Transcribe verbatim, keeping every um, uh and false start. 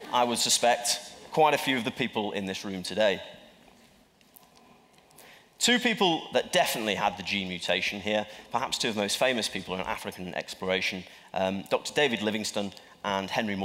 I would suspect, quite a few of the people in this room today. Two people that definitely had the gene mutation here, perhaps two of the most famous people in African exploration, um, Doctor David Livingstone and Henry Moore.